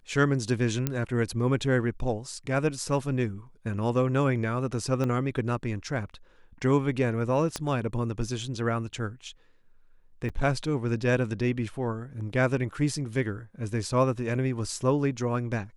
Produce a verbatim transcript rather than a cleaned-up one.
Sherman's division, after its momentary repulse, gathered itself anew, and although knowing now that the Southern army could not be entrapped, drove again with all its might upon the positions around the church. They passed over the dead of the day before, and gathered increasing vigor as they saw that the enemy was slowly drawing back.